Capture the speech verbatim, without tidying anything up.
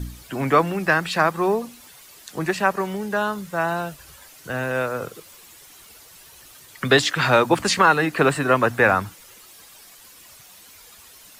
اونجا موندم شب رو اونجا شب رو موندم و بهش گفتش من الان یه کلاسی دارم باید برم.